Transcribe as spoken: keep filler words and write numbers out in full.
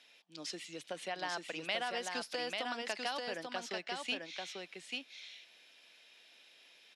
No sé si esta sea la no si primera sea vez la que ustedes toman cacao, pero en caso de que sí, pero en caso de que sí.